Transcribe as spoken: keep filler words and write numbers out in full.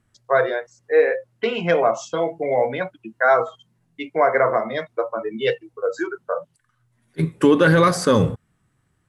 variantes é, tem relação com o aumento de casos e com o agravamento da pandemia aqui no Brasil, deputado? Tem toda a relação.